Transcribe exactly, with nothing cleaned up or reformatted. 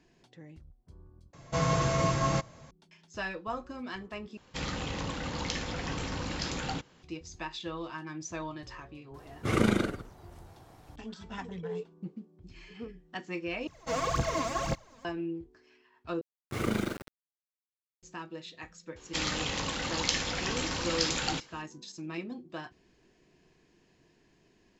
So welcome and thank you special, and I'm so honoured to have you all here. Thank you for having me. That's okay. Um, oh, establish experts in the we'll introduce you guys in just a moment, but